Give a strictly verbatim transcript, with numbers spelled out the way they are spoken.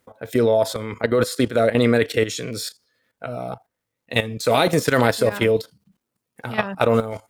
I feel awesome. I go to sleep without any medications. Uh, and so I consider myself yeah. healed. Uh, yeah. I don't know.